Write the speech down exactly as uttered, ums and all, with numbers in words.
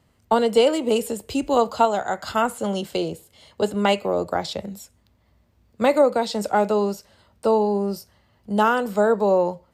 On a daily basis, people of color are constantly faced with microaggressions. Microaggressions are those, those nonverbal